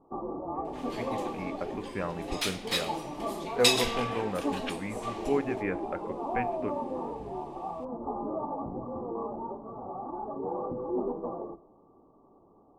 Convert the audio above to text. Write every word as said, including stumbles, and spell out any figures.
Kritický a sociálny potenciál eurofondov na túto výzvu pôjde viac ako päťsto...